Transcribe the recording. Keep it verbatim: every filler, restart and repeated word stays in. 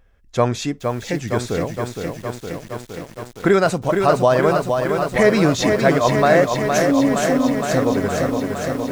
정씨 정씨 죽였어요. 그리고 나서 바로 뭐하냐면 페리 윤씨 자기 엄마의 추모 작업을 했어요.